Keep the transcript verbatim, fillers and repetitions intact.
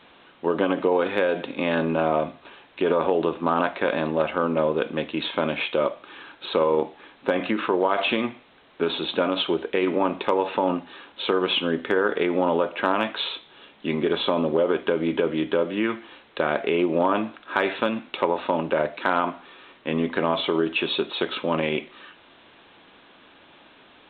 we're going to go ahead and uh, get a hold of Monica and let her know that Mickey's finished up. So thank you for watching. This is Dennis with A one Telephone Service and Repair, A one Electronics. You can get us on the web at w w w dot a one dash telephone dot com, and you can also reach us at six one eight,